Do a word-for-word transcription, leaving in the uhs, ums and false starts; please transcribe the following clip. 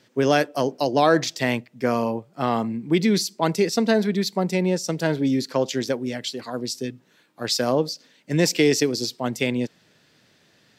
We let a, a large tank go. Um, we do spontaneous, sometimes we do spontaneous, sometimes we use cultures that we actually harvested ourselves. In this case, it was a spontaneous.